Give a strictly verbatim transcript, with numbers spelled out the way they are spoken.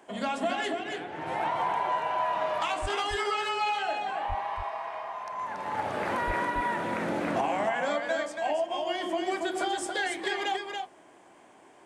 You guys ready? I said, are you ready? All right, up next, all the way from Wichita State. Give it up.